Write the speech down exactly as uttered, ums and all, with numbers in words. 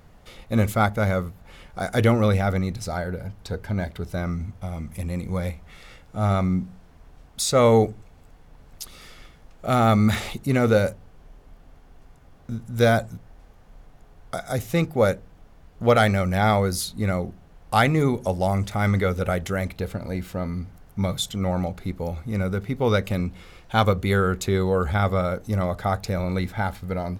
And in fact, I have, I, I don't really have any desire to, to connect with them um, in any way. Um, so, um, you know, the that I think what what I know now is, you know, I knew a long time ago that I drank differently from most normal people. You know, the people that can have a beer or two or have a, you know, a cocktail and leave half of it on